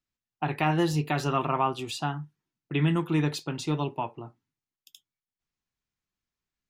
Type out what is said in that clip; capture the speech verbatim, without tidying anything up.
Arcades i casa del Raval Jussà, primer nucli d'expansió del poble.